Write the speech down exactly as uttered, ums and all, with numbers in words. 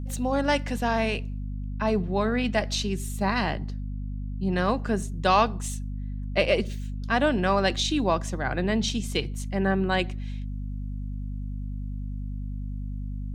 It's more like because I, I worry that she's sad, you know, because dogs, it, I don't know, like she walks around and then she sits and I'm like,